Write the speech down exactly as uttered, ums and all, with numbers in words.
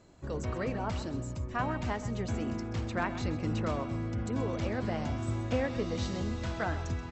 Great options: power passenger seat, traction control, dual airbags, air conditioning, front,